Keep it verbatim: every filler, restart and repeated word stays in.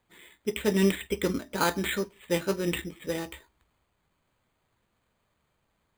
mit vernünftigem Datenschutz wäre wünschenswert.